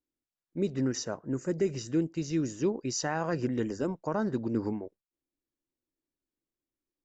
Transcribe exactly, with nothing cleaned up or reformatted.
Mi d-nusa, nufa-d agezdu n Tizi Uzzu, yesɛa agellel d ameqqran deg unegmu.